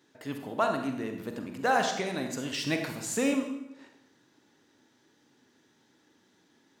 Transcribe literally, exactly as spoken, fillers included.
להקריב קורבן, נגיד בבית המקדש, כן, אני צריך שני כבשים,